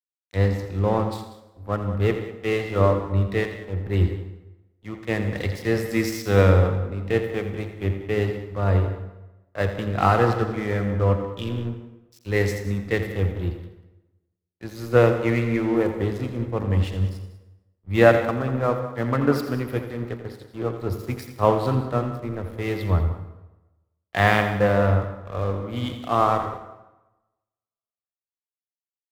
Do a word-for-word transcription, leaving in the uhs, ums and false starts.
has launched one web page of knitted fabric. You can access this uh, knitted fabric web page by typing rswm dot in slash knitted fabric. This is uh, giving you a basic information. We are coming up tremendous manufacturing capacity of the six thousand tons in a phase one, and uh, uh, we are